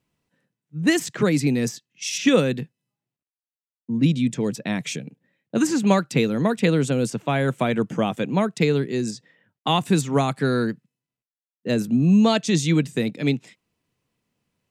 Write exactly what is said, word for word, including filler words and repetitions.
This craziness should lead you towards action. Now, this is Mark Taylor. Mark Taylor is known as the firefighter prophet. Mark Taylor is off his rocker as much as you would think. I mean,